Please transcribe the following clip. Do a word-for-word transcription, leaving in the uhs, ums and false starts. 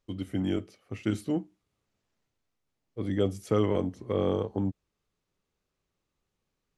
so definiert. Verstehst du? Also die ganze Zellwand. Äh, und